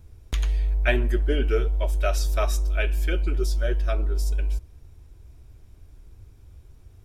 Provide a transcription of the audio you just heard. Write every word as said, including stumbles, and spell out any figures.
Ein Gebilde, auf das fast ein Viertel des Welthandels entfällt.